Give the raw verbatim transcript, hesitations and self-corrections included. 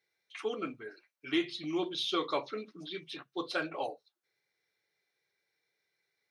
schonen will, lädt sie nur bis ca. fünfundsiebzig Prozent auf.